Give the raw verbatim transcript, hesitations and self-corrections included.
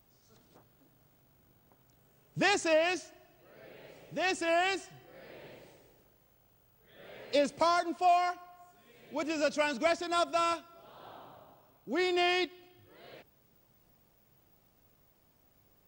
This is, grace. This is, grace. Is pardon for, sin. Which is a transgression of the law. We need